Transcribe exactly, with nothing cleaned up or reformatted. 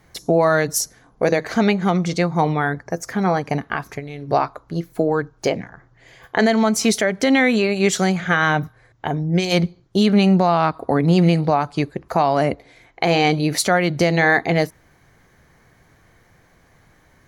sports, or they're coming home to do homework. That's kind of like an afternoon block before dinner. And then once you start dinner, you usually have a mid-evening block or an evening block, you could call it. And you've started dinner and it's